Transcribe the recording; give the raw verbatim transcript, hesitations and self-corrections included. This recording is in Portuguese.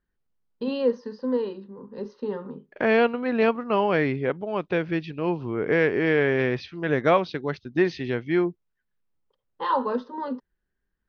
Isso, isso mesmo, esse filme. É, eu não me lembro não, aí. É bom até ver de novo. É, é, esse filme é legal, você gosta dele, você já viu? É, eu gosto muito.